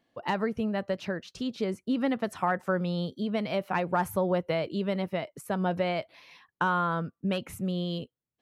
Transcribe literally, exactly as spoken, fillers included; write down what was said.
everything that the church teaches, even if it's hard for me, even if I wrestle with it, even if it, some of it um, makes me